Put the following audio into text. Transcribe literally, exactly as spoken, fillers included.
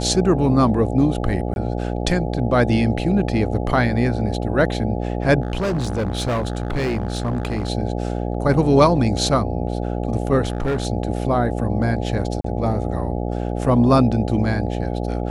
considerable number of newspapers, tempted by the impunity of the pioneers in this direction, had pledged themselves to pay, in some cases, quite overwhelming sums to the first person to fly from Manchester to Glasgow, from London to Manchester,